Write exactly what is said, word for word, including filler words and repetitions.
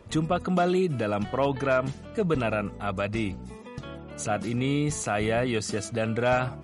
Jumpa kembali dalam program Kebenaran Abadi. Saat ini saya Yosias Dandra